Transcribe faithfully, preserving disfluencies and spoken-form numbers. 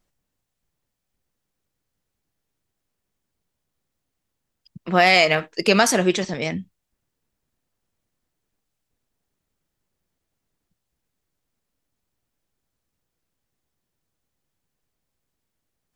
Bueno, ¿qué más a los bichos también?